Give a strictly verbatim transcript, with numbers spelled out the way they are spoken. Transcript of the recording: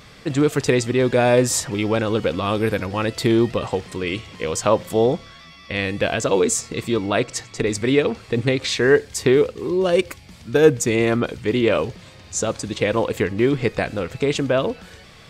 To do it for today's video, guys. We went a little bit longer than I wanted to, but hopefully it was helpful. And uh, as always, if you liked today's video, then make sure to like the damn video. Sub to the channel if you're new, hit that notification bell.